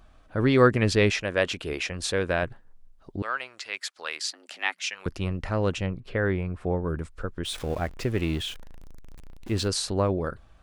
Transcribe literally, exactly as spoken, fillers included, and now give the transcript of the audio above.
a reorganization of education so that learning takes place in connection with the intelligent carrying forward of purposeful activities is a slower,